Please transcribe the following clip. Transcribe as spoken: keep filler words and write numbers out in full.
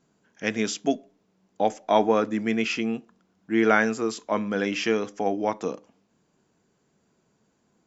and he spoke of our diminishing reliance on Malaysia for water